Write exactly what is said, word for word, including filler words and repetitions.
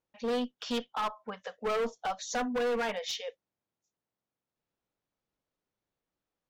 keep up with the growth of subway ridership.